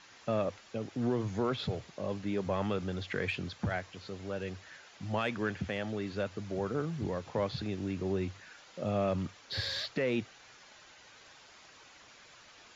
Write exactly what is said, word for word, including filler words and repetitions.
uh, a reversal of the Obama administration's practice of letting migrant families at the border who are crossing illegally um, stay